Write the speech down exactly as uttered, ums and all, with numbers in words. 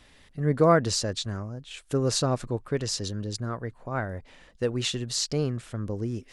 In regard to such knowledge, philosophical criticism does not require that we should abstain from belief.